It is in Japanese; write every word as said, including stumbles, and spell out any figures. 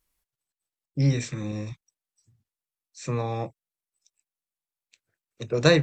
いいですね。その、えっと、ダイ